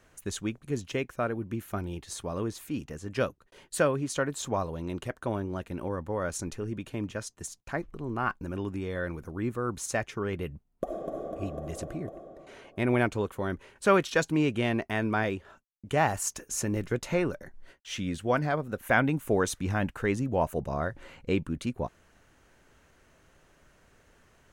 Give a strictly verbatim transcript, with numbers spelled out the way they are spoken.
this week because Jake thought it would be funny to swallow his feet as a joke. So he started swallowing and kept going like an Ouroboros until he became just this tight little knot in the middle of the air, and with a reverb-saturated he disappeared. Anna went out to look for him. So it's just me again and my guest, Sinidra Taylor. She's one half of the founding force behind Crazy Waffle Bar, a boutique waffle.